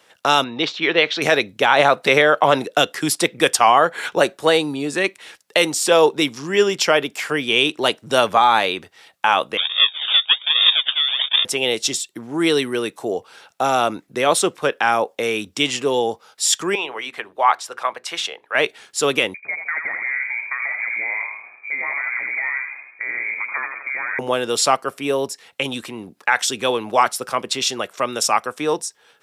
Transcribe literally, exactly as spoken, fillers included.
Um, this year, they actually had a guy out there on acoustic guitar, like playing music. And so they've really tried to create like the vibe out there. And it's just really, really cool. Um, they also put out a digital screen where you could watch the competition, right? So again, one of those soccer fields, and you can actually go and watch the competition like from the soccer fields.